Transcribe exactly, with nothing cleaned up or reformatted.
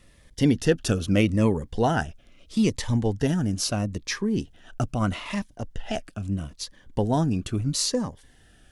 Timmy Tiptoes made no reply. He had tumbled down inside the tree upon half a peck of nuts belonging to himself.